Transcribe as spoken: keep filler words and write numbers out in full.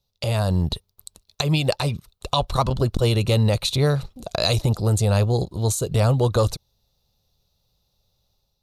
And I mean, I, I'll probably play it again next year. I think Lindsay and I will, will sit down. We'll go through